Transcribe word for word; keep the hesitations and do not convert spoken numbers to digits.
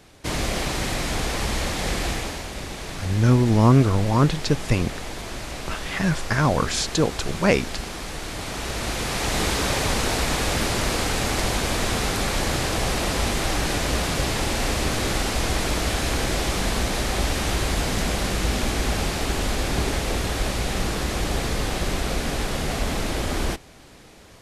I no longer wanted to think. A half hour still to wait.